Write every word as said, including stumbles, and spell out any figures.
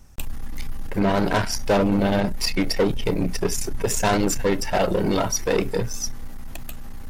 The man asks Domna to take him to the Sands Hotel in Las Vegas.